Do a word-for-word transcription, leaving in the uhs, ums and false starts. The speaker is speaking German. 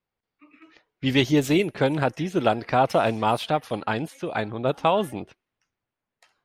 Wie wir hier sehen können, hat diese Landkarte einen Maßstab von eins zu hunderttausend.